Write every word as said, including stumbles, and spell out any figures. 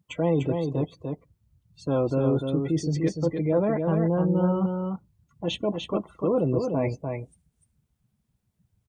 tranny dipstick. So those two pieces get put together, and then uh, I should be able to put fluid in this thing.